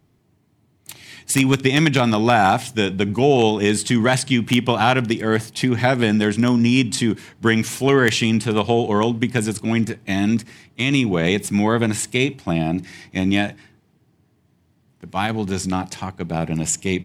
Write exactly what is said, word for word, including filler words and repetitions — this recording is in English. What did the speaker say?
See, with the image on the left, the, the goal is to rescue people out of the earth to heaven. There's no need to bring flourishing to the whole world because it's going to end anyway. It's more of an escape plan, and yet the Bible does not talk about an escape